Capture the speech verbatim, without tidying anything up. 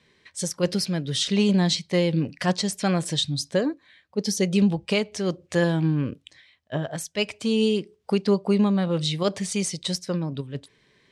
с което сме дошли, нашите качества на същността, които са един букет от а, а, аспекти, които ако имаме в живота си, се чувстваме удовлетворени.